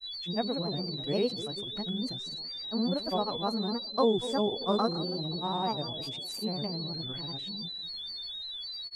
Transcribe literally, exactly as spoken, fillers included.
She never went into rage, just like repentance. And what if the thought wasn't an oh so ugly and wild, she'd seen it in her passion.